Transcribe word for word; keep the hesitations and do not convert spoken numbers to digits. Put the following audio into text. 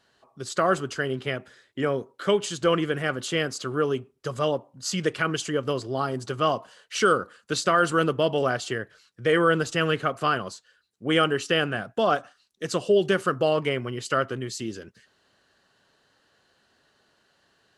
the stars with training camp, you know, coaches don't even have a chance to really develop, see the chemistry of those lines develop. Sure, the Stars were in the bubble last year. They were in the Stanley Cup Finals. We understand that, but it's a whole different ball game when you start the new season.